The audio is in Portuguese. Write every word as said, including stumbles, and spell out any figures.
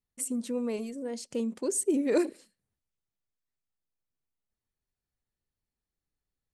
Assim, de um mês, eu acho que é impossível.